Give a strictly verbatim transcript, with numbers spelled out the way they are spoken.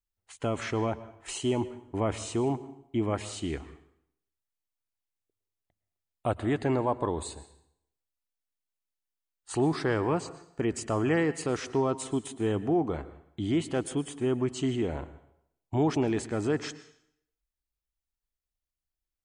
ставшего всем во всем и во всех. Ответы на вопросы. Слушая вас, представляется, что отсутствие Бога есть отсутствие бытия. Можно ли сказать, что